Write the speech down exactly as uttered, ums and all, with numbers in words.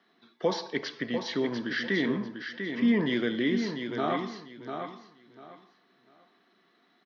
Postexpeditionen bestehen, fielen die Relais nach